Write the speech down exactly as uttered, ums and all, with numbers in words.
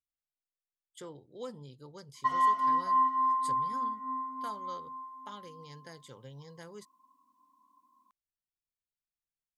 就问你一个问题，就说台湾怎么样到了八零年代、九零年代，为